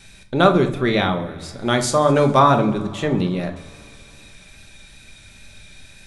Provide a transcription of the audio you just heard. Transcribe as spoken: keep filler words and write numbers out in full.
Another three hours, and I saw no bottom to the chimney yet.